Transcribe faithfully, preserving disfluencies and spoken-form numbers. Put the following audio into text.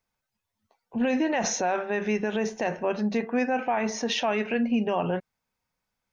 Flwyddyn nesaf fe fydd yr Eisteddfod yn digwydd ar faes y Sioe Frenhinol yn